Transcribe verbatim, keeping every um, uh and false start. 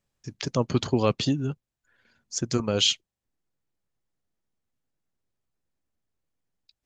C'est peut-être un peu trop rapide. C'est dommage.